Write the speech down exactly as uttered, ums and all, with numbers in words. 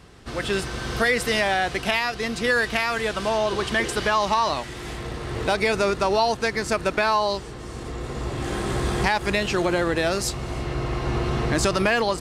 which is creates the uh, the, cav the interior cavity of the mold, which makes the bell hollow. They'll give the, the wall thickness of the bell half an inch or whatever it is, and so the metal is